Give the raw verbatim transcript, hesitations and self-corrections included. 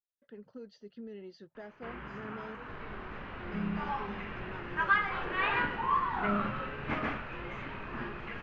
includes the communities of Bethel, Mermaid, and Evelyn, and Mount Olive.